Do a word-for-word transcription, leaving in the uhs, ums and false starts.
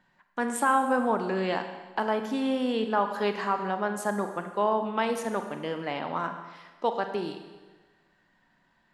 มันเศร้าไปหมดเลยอะอะไรที่เราเคยทำแล้วมันสนุกมันก็ไม่สนุกเหมือนเดิมแล้วอะปกติ